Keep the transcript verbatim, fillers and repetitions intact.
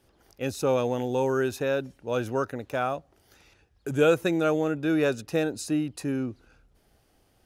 And so I want to lower his head while he's working a cow. The other thing that I want to do, he has a tendency to